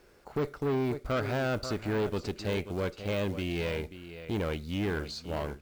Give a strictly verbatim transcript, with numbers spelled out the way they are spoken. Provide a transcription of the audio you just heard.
quickly, perhaps if you're able to take what can be a, you know, a years long